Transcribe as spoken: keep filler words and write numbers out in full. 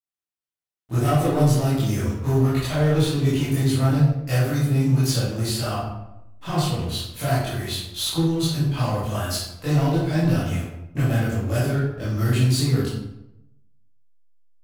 Without the ones like you, who work tirelessly to keep things running, everything would suddenly stop. Hospitals, factories, schools, and power plants, they all depend on you, no matter the weather, emergency, or